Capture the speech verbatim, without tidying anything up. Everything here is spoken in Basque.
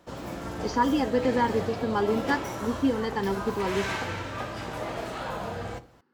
Esaldiak bete behar dituzten baldintzak wiki honetan aurkitu ahal dituzue.